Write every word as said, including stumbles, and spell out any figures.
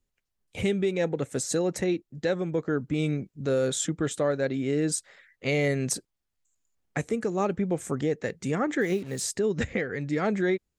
him being able to facilitate, Devin Booker being the superstar that he is. And I think a lot of people forget that DeAndre Ayton is still there, and DeAndre Ayton